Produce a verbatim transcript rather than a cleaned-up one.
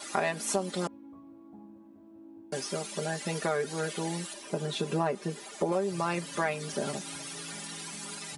I am sometimes myself when I think over it all, that I should like to blow my brains out.